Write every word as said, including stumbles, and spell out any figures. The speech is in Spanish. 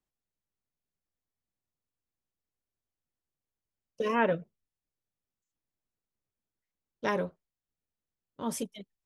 Claro, claro. Oh, sí,